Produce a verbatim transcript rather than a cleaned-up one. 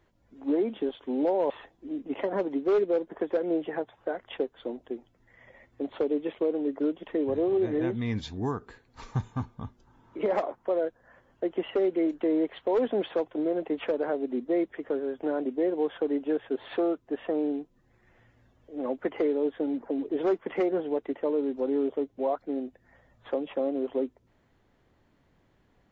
outrageous law. You, you can't have a debate about it because that means you have to fact check something. And so they just let him regurgitate whatever it is. That means work. Yeah, but uh, like you say, they, they expose themselves the minute they try to have a debate because it's non-debatable, so they just assert the same, you know, potatoes. And, and it's like potatoes is what they tell everybody. It was like walking in sunshine. It was like